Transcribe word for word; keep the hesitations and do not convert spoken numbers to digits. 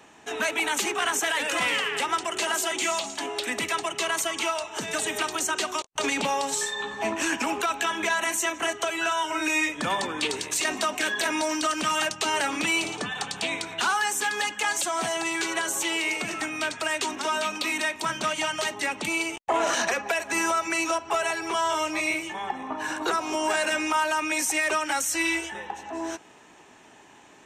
Baby, nací para ser icon. Llaman porque ahora soy yo, critican porque ahora soy yo. Yo soy flaco y sabio con mi voz. Nunca cambiaré, siempre estoy lonely. lonely. Siento que este mundo no es para mí. A veces me canso de vivir así. Me pregunto a dónde iré cuando yo no esté aquí. He perdido amigos por el money. Las mujeres malas me hicieron así.